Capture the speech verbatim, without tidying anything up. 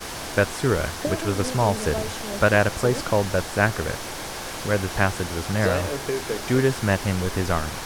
Bethsura, which was a small city, but at a place called Bethzachareth, where the passage was narrow, Judas met him with his army.